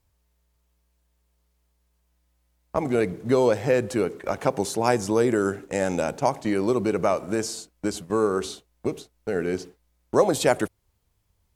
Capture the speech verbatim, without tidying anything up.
I'm going to go ahead to a, a couple slides later and uh, talk to you a little bit about this, this verse. Whoops, there it is. Romans chapter